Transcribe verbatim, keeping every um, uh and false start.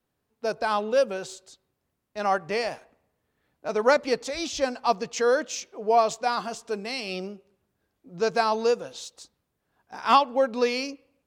that thou livest and art dead. Now the reputation of the church was, thou hast a name that thou livest. Outwardly,